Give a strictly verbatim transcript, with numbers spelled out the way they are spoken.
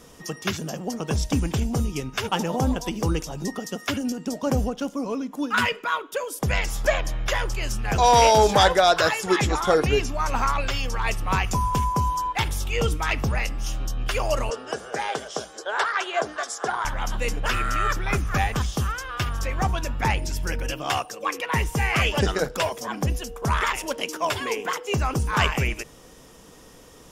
But isn't I one of the Stephen King money, and I know I'm not the only clown who got the foot in the door. Gotta watch out for Harley Quinn. I'm about to spit, spit, joke is no Oh spit, my so god, that I switch was perfect. While Harley rides my excuse my French, you're on the bench. I am the star of the team, you play fetch. Stay robbing the bank, the Spirit of Arkham. What can I say? I run on the Gotham, Prince of Crime. That's what they call me. Batty's on time. I brave it.